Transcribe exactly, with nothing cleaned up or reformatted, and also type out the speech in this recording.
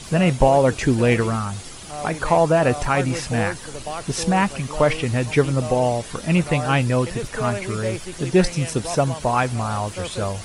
then a ball or two later on. I call that a tidy smack. The smack in question had driven the ball, for anything I know to the contrary, a distance of some five miles or so.